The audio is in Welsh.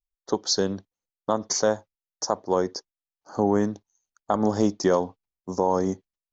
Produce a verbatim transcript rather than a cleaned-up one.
twpsyn, nantlle, tabloid, hywyn, amlheidiol, ddoe